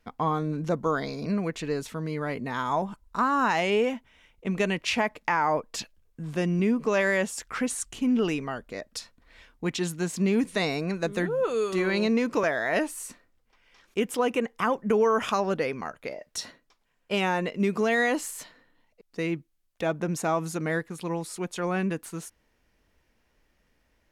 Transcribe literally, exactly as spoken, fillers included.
on the brain, which it is for me right now, I am going to check out the New Glarus Christkindly Market, which is this new thing that they're Ooh. doing in New Glarus. It's like an outdoor holiday market. And New Glarus, they dubbed themselves America's Little Switzerland. It's this